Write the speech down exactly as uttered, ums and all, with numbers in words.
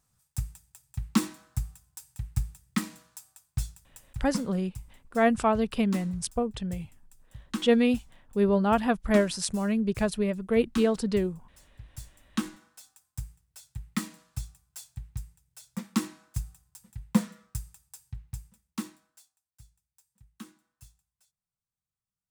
Presently, Grandfather came in and spoke to me. "Jimmy, we will not have prayers this morning because we have a great deal to do."